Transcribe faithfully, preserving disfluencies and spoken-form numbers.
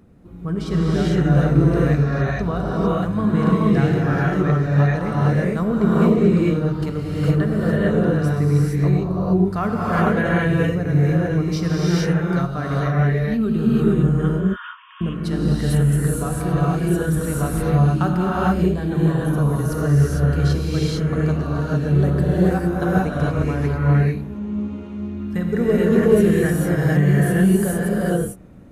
ಮನುಷ್ಯರಿಂದ ಅಥವಾ ನಮ್ಮ ಮೇಲೆ ದಾಳಿ ಮಾಡುತ್ತವೆ. ಆದರೆ ನಾವು ನಿಮಗೆ ಕೆಲವು ಘಟನೆಗಳನ್ನು ತೋರಿಸ್ತೀವಿ. ಅವು ಕಾಡು ಪ್ರಾಣಿಗಳನ್ನು ದೇವರನ್ನೇ ಮನುಷ್ಯರನ್ನು ಕಾಪಾಡಿವೆ. ಈ ವಿಡಿಯೋವನ್ನು ನಮ್ಮ ಚಾನಲ್ಗೆ ಸಬ್ಸ್ಕ್ರೈಬ್ ಆಗಿಲ್ಲ ಸಬ್ಸ್ಕ್ರೈಬ್ ಆಗಿಲ್ಲ ಹಾಗೆ ಆಗಿಲ್ಲ ನಮ್ಮ ಹೊಸ ವಿಡಿಯೋಸ್ ನೋಟಿಫಿಕೇಶನ್ ಪಡೆಯಲು ಪಕ್ಕದ ಲೈಕ್ ಕೂಡ ತಪ್ಪದೆ ಕ್ಲಿಕ್ ಮಾಡಿ. ಫೆಬ್ರವರಿ